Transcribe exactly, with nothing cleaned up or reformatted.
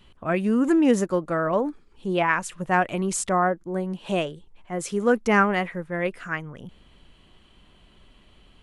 "Are you the musical girl?" he asked without any startling hey, as he looked down at her very kindly.